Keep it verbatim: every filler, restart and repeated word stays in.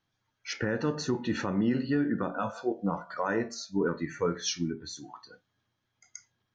Später zog die Familie über Erfurt nach Greiz, wo er die Volksschule besuchte.